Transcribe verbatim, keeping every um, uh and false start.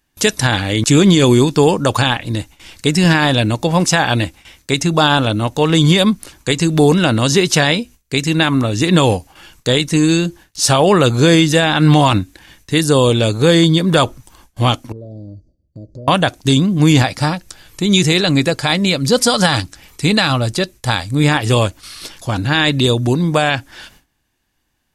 chất thải chứa nhiều yếu tố độc hại này. Cái thứ hai là nó có phóng xạ này. Cái thứ ba là nó có lây nhiễm. Cái thứ bốn là nó dễ cháy. Cái thứ năm là dễ nổ. Cái thứ sáu là gây ra ăn mòn. Thế rồi là gây nhiễm độc hoặc là có đặc tính nguy hại khác. Thế như thế là người ta khái niệm rất rõ ràng thế nào là chất thải nguy hại rồi. Khoản hai điều bốn mươi ba